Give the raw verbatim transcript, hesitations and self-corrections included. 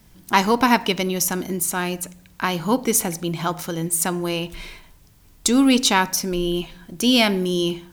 I hope I have given you some insights. I hope this has been helpful in some way. Do reach out to me, D M me,